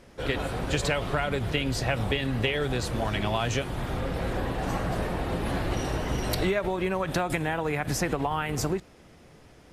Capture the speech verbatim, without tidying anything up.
Just how crowded things have been there this morning, Elijah. Yeah, well, you know what, Doug and Natalie, I have to say the lines, at least